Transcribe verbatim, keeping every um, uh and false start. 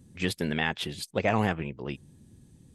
just in the matches. Like, I don't have any belief.